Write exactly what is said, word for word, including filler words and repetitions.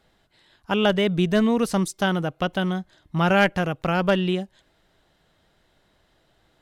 ಅಲ್ಲದೆ ಬಿದನೂರು ಸಂಸ್ಥಾನದ ಪತನ, ಮರಾಠರ ಪ್ರಾಬಲ್ಯ,